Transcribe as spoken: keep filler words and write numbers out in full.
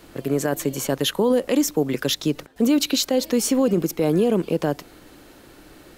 Организация десятой школы «Республика Шкит». Девочка считает, что и сегодня быть пионером – это от